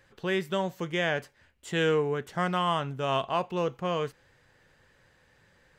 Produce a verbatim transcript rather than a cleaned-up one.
Please don't forget to turn on the upload post